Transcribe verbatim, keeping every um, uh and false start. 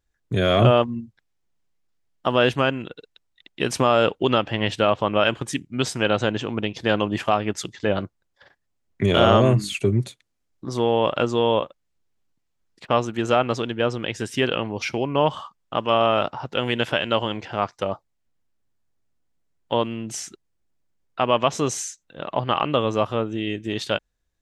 Ja. Ähm, aber ich meine, jetzt mal unabhängig davon, weil im Prinzip müssen wir das ja nicht unbedingt klären, um die Frage zu klären. Ja, das Ähm, stimmt. so, also quasi, wir sagen, das Universum existiert irgendwo schon noch, aber hat irgendwie eine Veränderung im Charakter. Und aber was ist äh, auch eine andere Sache, die, die ich da